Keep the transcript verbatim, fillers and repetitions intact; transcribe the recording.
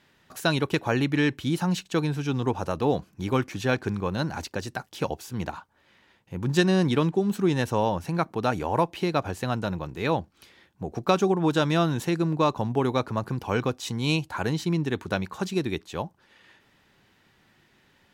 막상 이렇게 관리비를 비상식적인 수준으로 받아도 이걸 규제할 근거는 아직까지 딱히 없습니다. 문제는 이런 꼼수로 인해서 생각보다 여러 피해가 발생한다는 건데요. 뭐 국가적으로 보자면 세금과 건보료가 그만큼 덜 거치니 다른 시민들의 부담이 커지게 되겠죠.